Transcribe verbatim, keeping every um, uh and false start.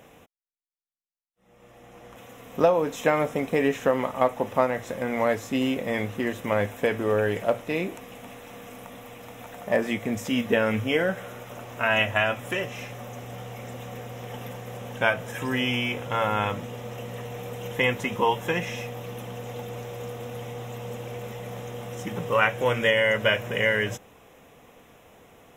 Hello, it's Jonathan Kadish from Aquaponics N Y C, and here's my February update. As you can see down here, I have fish. Got three um, fancy goldfish. See the black one there, back there is